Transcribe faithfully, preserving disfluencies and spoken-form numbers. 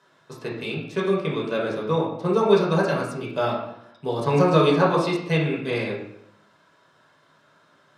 스태핑 출근길 문답에서도 전 정부에서도 하지 않았습니까? 뭐 정상적인 사법 시스템의